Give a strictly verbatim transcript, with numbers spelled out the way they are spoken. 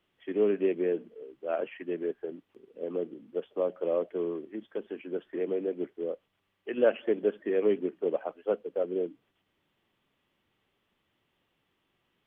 چیرۆری لێبێت داعشی لێبێتن ئێمە دەستمان کراوەتەوە هیچ کەسێکی دەستی ئێمەی نەگرتووە ئللا شتێک دەستی ئێمەی گرتووە بە حەقیقەت بەکابرێن